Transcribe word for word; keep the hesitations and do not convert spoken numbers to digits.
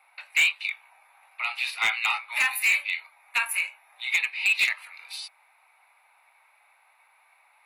Thank you. But I'm just, I'm not going That's to it. give you. That's it. You get a paycheck from this.